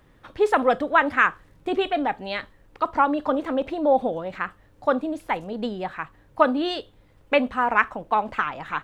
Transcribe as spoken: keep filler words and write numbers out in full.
พี่สำรวจทุกวันค่ะที่พี่เป็นแบบเนี้ยก็เพราะมีคนที่ทำให้พี่โมโหไงคะคนที่นิสัยไม่ดีอะค่ะคนที่เป็นภาระของกองถ่ายอะค่ะ